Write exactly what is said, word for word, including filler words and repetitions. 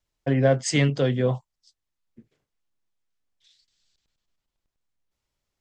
Calidad siento yo.